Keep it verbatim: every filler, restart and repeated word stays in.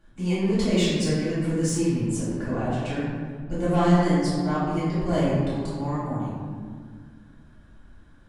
"The invitations are given for this evening," said the coadjutor, "but the violins will not begin to play until to morrow morning."